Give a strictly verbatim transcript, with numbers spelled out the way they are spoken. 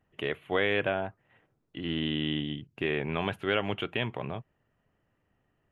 que fuera y que no me estuviera mucho tiempo, ¿no?